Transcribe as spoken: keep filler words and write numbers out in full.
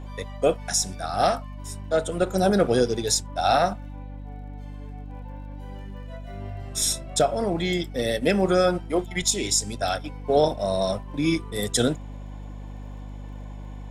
될 것 같습니다. 자, 좀 더 큰 화면을 보여드리겠습니다. 자, 오늘 우리 에, 매물은 여기 위치에 있습니다. 있고 어, 우리 에, 저는